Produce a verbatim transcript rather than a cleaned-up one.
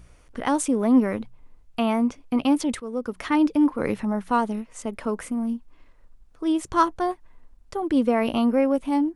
But Elsie lingered, and, in answer to a look of kind inquiry from her father, said coaxingly, "Please, Papa, don't be very angry with him.